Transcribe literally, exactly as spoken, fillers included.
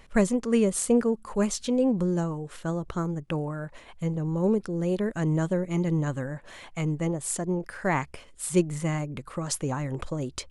Presently a single questioning blow fell upon the door, and a moment later another and another, and then a sudden crack zigzagged across the iron plate.